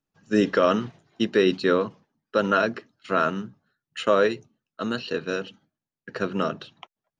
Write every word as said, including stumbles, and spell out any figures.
Ddigon i beidio bynnag rhan troi am y llyfr, y cyfnod.